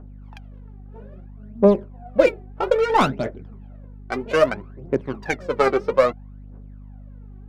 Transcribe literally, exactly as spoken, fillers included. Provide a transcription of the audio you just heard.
Well, wait, how come you're not infected? I'm German. It will take the virus about